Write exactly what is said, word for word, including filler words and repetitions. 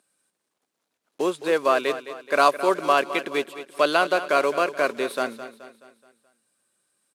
ਉਸ ਦੇ ਵਾਲਿਦ Crawford market ਵਿੱਚ ਫਲਾਂ ਦਾ ਕਾਰੋਬਾਰ ਕਰਦੇ ਸਨ।